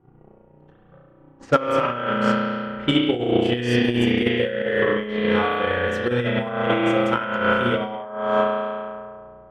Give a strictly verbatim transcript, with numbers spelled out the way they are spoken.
sometimes people just need to get their information out there. It's really a marketing, sometimes a P R.